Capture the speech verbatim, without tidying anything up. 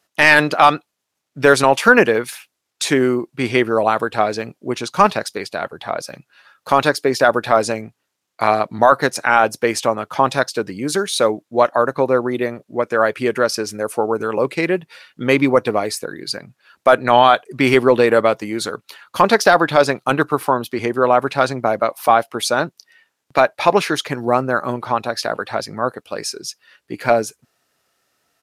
And um, there's an alternative to behavioral advertising, which is context-based advertising. Context-based advertising uh, markets ads based on the context of the user. So what article they're reading, what their I P address is, and therefore where they're located, maybe what device they're using, but not behavioral data about the user. Context advertising underperforms behavioral advertising by about five percent, but publishers can run their own context advertising marketplaces because